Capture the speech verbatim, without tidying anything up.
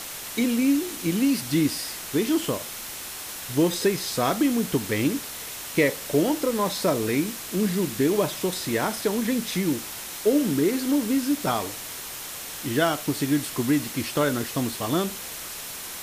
e, lhe, e lhes disse, vejam só, vocês sabem muito bem que é contra nossa lei um judeu associar-se a um gentio, ou mesmo visitá-lo. Já conseguiu descobrir de que história nós estamos falando?